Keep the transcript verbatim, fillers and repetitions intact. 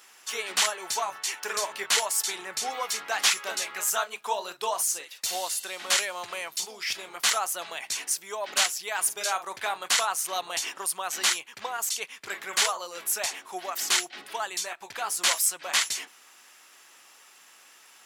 Кей малював три роки поспіль, не було віддачі, та не казав ніколи досить. Гострими римами, влучними фразами свій образ я збирав руками пазлами. Розмазані маски прикривали лице, ховався у підвалі, не показував себе.